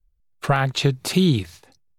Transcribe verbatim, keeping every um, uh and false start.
fractured teeth